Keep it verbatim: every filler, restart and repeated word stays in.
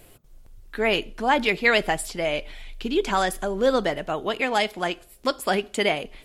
Great. Glad you're here with us today. Could you tell us a little bit about what your life like, looks like today?